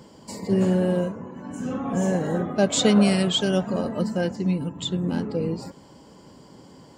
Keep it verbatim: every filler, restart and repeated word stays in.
patrzenie szeroko otwartymi oczyma to jest